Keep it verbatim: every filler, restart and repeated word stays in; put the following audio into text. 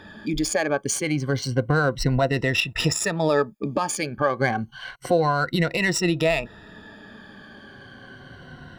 you just said about the cities versus the burbs and whether there should be a similar busing program for, you know, inner city gay.